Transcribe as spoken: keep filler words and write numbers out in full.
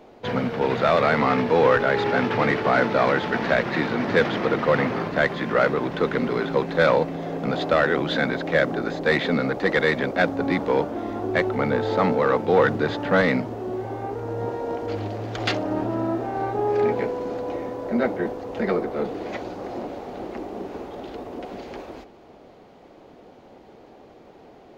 Pulls out, I'm on board. I spend twenty-five dollars for taxis and tips, but according to the taxi driver who took him to his hotel, and the starter who sent his cab to the station, and the ticket agent at the depot, Ekman is somewhere aboard this train. Thank you. Conductor, take a look at those.